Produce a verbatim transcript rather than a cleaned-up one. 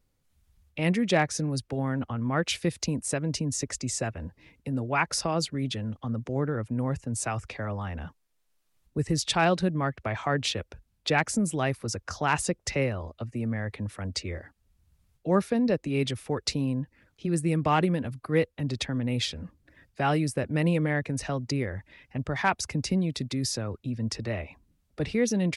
Andrew Jackson was born on March fifteenth, seventeen sixty-seven, in the Waxhaws region on the border of North and South Carolina. With his childhood marked by hardship, Jackson's life was a classic tale of the American frontier. Orphaned at the age of fourteen, he was the embodiment of grit and determination, values that many Americans held dear and perhaps continue to do so even today. But here's an